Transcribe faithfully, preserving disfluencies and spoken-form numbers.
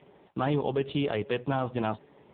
Na jeho obeti aj pätnásť nás